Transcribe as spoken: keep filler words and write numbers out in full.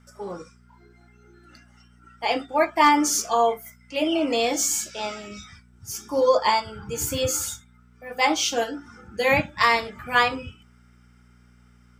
school. The importance of cleanliness in school and disease prevention, dirt and crime